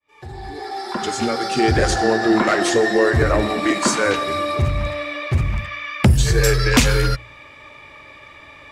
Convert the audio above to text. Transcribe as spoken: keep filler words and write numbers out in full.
Just another kid that's going through life, so worried that I won't be accepted. You said that.